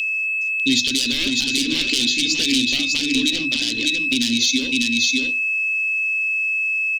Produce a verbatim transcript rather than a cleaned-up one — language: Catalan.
L'historiador afirma que els fills d'Agripa van morir en batalla, inanició, inanició,